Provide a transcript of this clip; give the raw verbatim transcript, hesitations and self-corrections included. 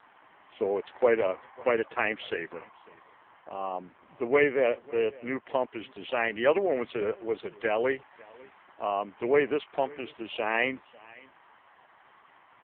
So it's quite a quite a time saver. Um, the way that the new pump is designed, the other one was a was a deli. Um, the way this pump is designed,